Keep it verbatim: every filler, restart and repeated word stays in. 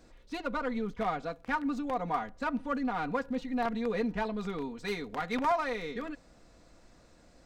See the better used cars at Kalamazoo Auto Mart, seven forty-nine West Michigan Avenue in Kalamazoo. See Waggy Wally.